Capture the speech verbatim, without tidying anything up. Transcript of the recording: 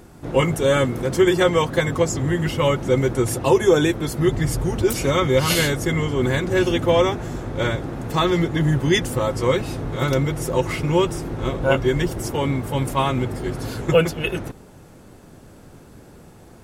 Und ähm, natürlich haben wir auch keine Kosten und Mühen geschaut, damit das Audioerlebnis möglichst gut ist. Ja? Wir haben ja jetzt hier nur so einen Handheld-Rekorder. Äh, fahren wir mit einem Hybridfahrzeug, ja, damit es auch schnurrt, ja, ja. und ihr nichts von, vom Fahren mitkriegt. Und